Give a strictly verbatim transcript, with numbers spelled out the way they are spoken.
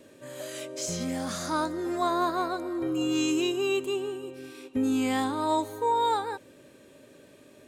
向往你的鸟。